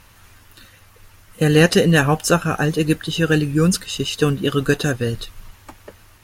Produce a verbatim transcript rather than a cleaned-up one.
Er lehrte in der Hauptsache altägyptische Religionsgeschichte und ihre Götterwelt.